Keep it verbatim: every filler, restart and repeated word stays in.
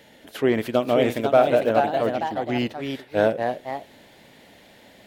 Three, and if you don't know anything about that, then I'd encourage you to read uh,